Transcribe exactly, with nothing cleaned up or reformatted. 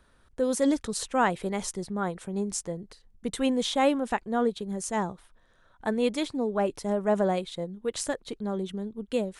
There was a little strife in Esther's mind for an instant, between the shame of acknowledging herself and the additional weight to her revelation which such acknowledgment would give.